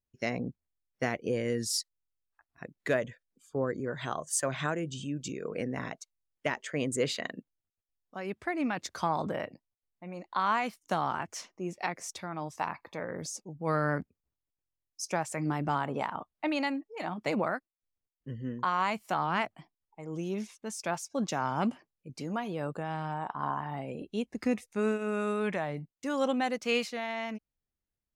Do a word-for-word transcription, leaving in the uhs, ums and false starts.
thing that is good for your health. So how did you do in that that transition? Well, you pretty much called it. I mean, I thought these external factors were stressing my body out. I mean, and you know, they were. Mm-hmm. I thought I leave the stressful job, I do my yoga, I eat the good food, I do a little meditation,